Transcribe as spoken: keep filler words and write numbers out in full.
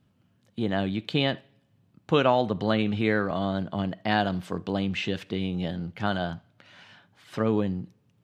you know, you can't put all the blame here on, on Adam for blame shifting and kind of throwing